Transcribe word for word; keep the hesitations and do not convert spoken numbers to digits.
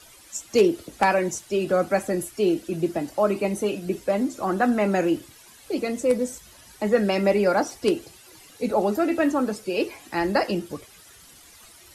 state, current state or present state. It depends, or you can say it depends on the memory. So you can say this as a memory or a state. It also depends on the state and the input.